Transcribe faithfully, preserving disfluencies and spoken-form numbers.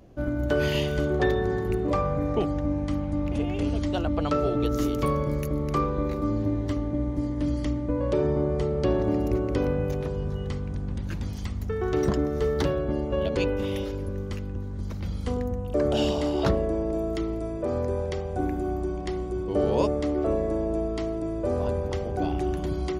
Oh, eh, nagdala pa ng puget dito. Lamig. Oh. Wag ako ba?